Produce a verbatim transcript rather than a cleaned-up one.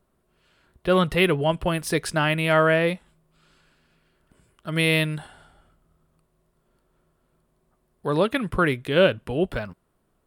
Dylan Tate, a one point six nine E R A. I mean, we're looking pretty good bullpen.